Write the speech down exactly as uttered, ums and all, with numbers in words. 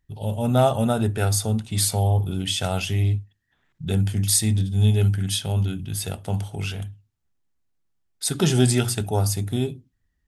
On, on a, on a des personnes qui sont euh, chargées d'impulser, de donner l'impulsion de, de certains projets. Ce que je veux dire, c'est quoi? C'est que